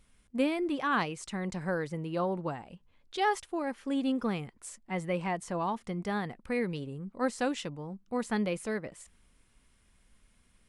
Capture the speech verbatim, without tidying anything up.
Then the eyes turned to hers in the old way, just for a fleeting glance, as they had so often done at prayer meeting or sociable or Sunday service.